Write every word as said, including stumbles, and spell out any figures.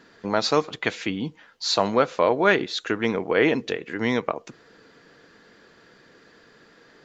myself at a cafe somewhere far away, scribbling away and daydreaming about the